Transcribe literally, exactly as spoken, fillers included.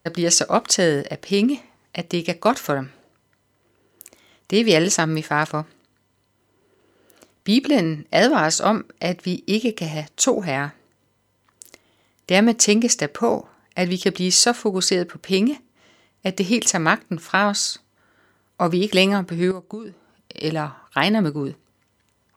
der bliver så optaget af penge, at det ikke er godt for dem. Det er vi alle sammen i fare for. Bibelen advares om, at vi ikke kan have to herrer. Dermed tænkes der på, at vi kan blive så fokuseret på penge, at det helt tager magten fra os, og vi ikke længere behøver Gud eller regner med Gud.